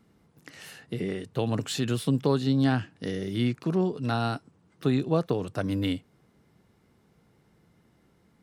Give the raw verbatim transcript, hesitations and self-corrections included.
えー、トウモロコシルスントウジンや、えー、イークルなというわとおるために